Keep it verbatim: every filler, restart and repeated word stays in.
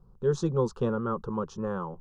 Their signals can't amount to much now.